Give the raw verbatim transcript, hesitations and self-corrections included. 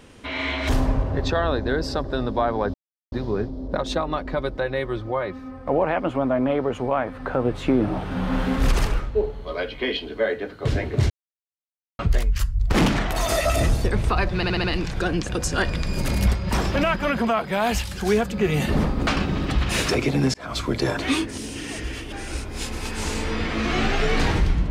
Hey, Charlie, there is something in the Bible I do believe. Thou shalt not covet thy neighbor's wife. Well, what happens when thy neighbor's wife covets you? Well, education's a very difficult thing to do. There are five men, men, men, guns outside. They're not gonna come out, guys. We have to get in. If they get in this house, we're dead.